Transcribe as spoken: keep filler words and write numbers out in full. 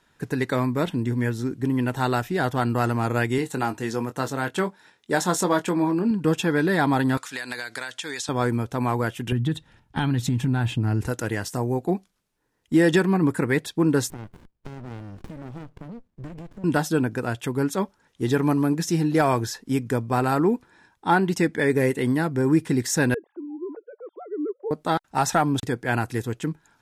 ክትሊቃውንበር እንዲሁም የህዝብ ግንኙነት ኃላፊ አቶ አንዱዓለም አራጌ ትናንት ይዘው መታሰራቸው ያሳሰባቸው መሆኑን ዶቼ ቬለ የአማርኛው ክፍል ያነጋግራቸው የሰብአዊ መብት ተሟጋቹ ድርጅት አምነስቲ ኢንተርናሽናል ተጠሪ አስታወቁ። የጀርመን ምክር ቤት ቡንደስታግ እንዳስደነገጣቸው ገልጸው የጀርመን መንግስት ይህን ሊያወግዝ ይገባል አሉ። አንድ ኢትዮጵያዊ ጋዜጠኛ በዊኪሊክስ ሰነድ ወጣ አስራ አምስት ኢትዮጵያውያን አትሌቶችም